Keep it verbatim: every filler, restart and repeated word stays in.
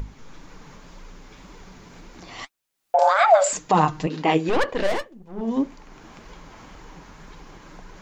Мама с папой дает Red Bull.